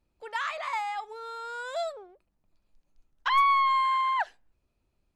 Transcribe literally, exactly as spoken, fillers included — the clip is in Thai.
กูได้แล้วมึง